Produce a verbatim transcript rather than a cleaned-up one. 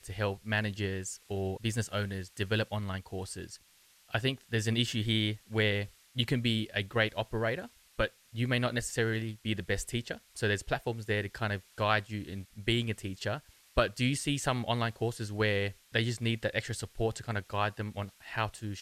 to help managers or business owners develop online courses. I think there's an issue here where you can be a great operator, but you may not necessarily be the best teacher. So there's platforms there to kind of guide you in being a teacher. But do you see some online courses where they just need that extra support to kind of guide them on how to